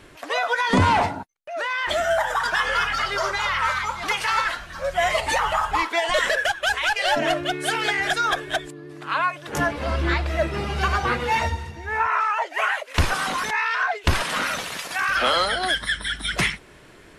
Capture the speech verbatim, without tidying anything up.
Libo na, Le! Le! Libo na! Lika! Libe na! Ay, galaw na! So, yan, so! Ay, galaw na! Ay, galaw na! Nakapagin! Huh?